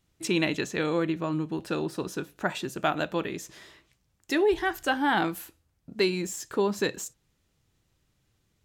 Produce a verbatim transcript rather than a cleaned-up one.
teenagers who are already vulnerable to all sorts of pressures about their bodies. Do we have to have these corsets?